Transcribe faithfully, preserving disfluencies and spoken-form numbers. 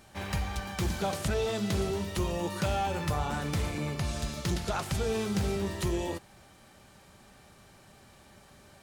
Του καφέ μου το χαρμάνι, του καφέ μου το